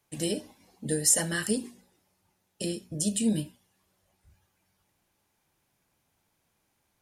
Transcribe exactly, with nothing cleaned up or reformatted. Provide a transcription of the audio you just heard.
Des de Samarie et d'Idumée.